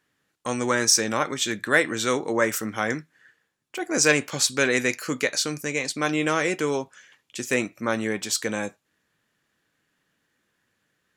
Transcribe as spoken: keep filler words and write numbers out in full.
on the Wednesday night, which is a great result away from home. Do you reckon there's any possibility they could get something against Man United, or do you think Man U are just going to